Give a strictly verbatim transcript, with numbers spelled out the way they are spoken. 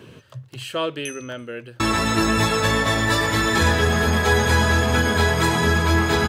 He shall be remembered.